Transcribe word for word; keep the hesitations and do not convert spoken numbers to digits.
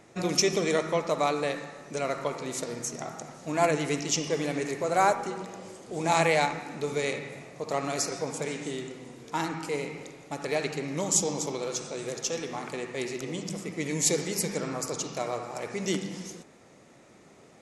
un centro di raccolta a valle della raccolta differenziata, un'area di venticinquemila metri quadrati, un'area dove potranno essere conferiti anche materiali che non sono solo della città di Vercelli ma anche dei paesi limitrofi, quindi un servizio che la nostra città va a dare. Quindi